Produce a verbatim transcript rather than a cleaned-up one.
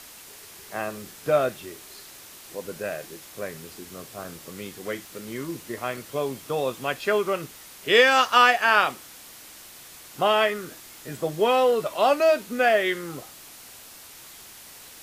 and dirges for the dead. It's plain this is no time for me to wait for news behind closed doors. My children, here I am. Mine is the world-honored name